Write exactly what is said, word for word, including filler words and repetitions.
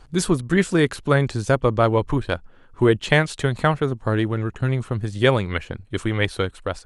This was briefly explained to Zeppa by Wapoota, who had chanced to encounter the party when returning from his yelling mission, if we may so express it.